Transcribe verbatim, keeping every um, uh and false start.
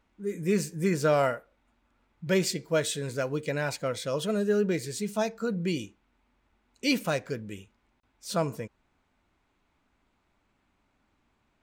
These these are basic questions that we can ask ourselves on a daily basis. If I could be, if I could be something,